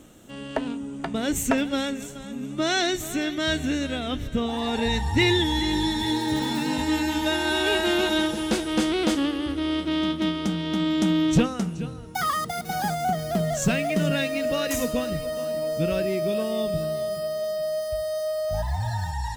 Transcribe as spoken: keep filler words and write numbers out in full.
مسمز مسمز رفتار دل جان سنگین و رنگین باری بکن برادی گلم